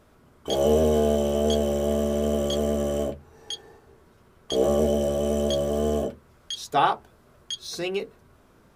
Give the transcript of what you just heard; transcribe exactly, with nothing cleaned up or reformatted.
Stop, sing it,